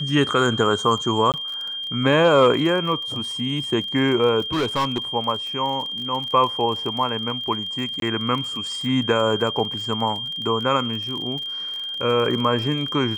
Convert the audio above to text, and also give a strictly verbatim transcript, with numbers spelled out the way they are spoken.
dit est très intéressant, tu vois. Mais euh, il y a un autre souci, c'est que euh, tous les centres de formation n'ont pas forcément les mêmes politiques et les mêmes soucis d'a- d'accomplissement. Donc, dans la mesure où, euh, imagine que je